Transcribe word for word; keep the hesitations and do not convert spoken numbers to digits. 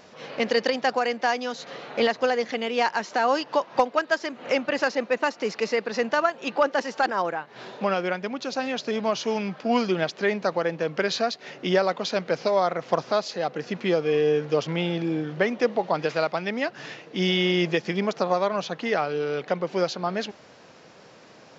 Entre treinta y cuarenta años en la Escuela de Ingeniería hasta hoy, ¿con cuántas em empresas empezasteis que se presentaban y cuántas están ahora? Bueno, durante muchos años tuvimos un pool de unas treinta a cuarenta empresas y ya la cosa empezó a reforzarse a principios de dos mil veinte, poco antes de la pandemia, y decidimos trasladarnos aquí al campo de fútbol de San Mamés.